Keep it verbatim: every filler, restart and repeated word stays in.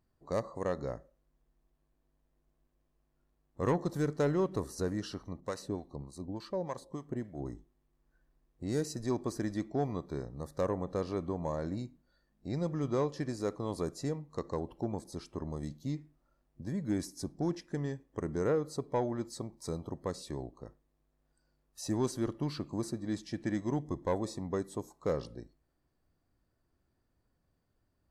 В руках врага. Рокот вертолетов, зависших над поселком, заглушал морской прибой. Я сидел посреди комнаты на втором этаже дома Али и наблюдал через окно за тем, как ауткумовцы-штурмовики, двигаясь цепочками, пробираются по улицам к центру поселка. Всего с вертушек высадились четыре группы по восемь бойцов в каждой.